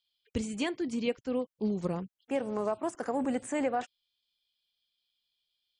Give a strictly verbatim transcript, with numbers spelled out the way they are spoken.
президенту-директору Лувра. Первый мой вопрос. Каковы были цели вашего